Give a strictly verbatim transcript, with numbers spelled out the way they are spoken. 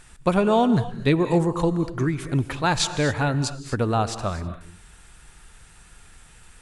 But anon they were overcome with grief and clasped their hands for the last time.